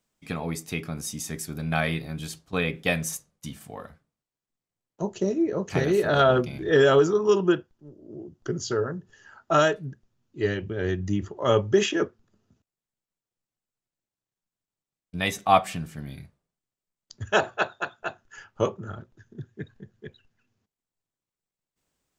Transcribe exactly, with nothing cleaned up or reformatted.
you can always take on the c six with a knight and just play against d four. Okay, okay. Kind of uh, I was a little bit concerned. Uh, yeah, uh, d four. Uh, bishop. Nice option for me. Hope not.